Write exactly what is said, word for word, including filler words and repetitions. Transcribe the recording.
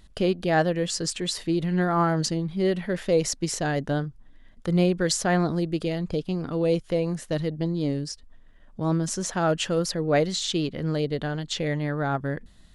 Kate gathered her sister's feet in her arms and hid her face beside them. The neighbors silently began taking away things that had been used, while Missus Howe chose her whitest sheet and laid it on a chair near Robert.